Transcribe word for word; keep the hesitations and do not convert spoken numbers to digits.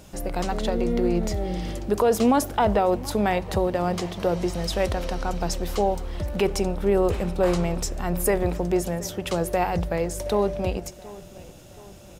They can actually do it. Because most adults whom I told I wanted to do a business right after campus before getting real employment and saving for business, which was their advice, told me it